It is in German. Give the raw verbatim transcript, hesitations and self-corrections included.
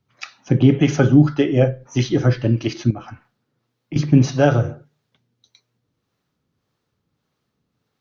Vergeblich versuchte er, sich ihr verständlich zu machen: »Ich bin Sverre.«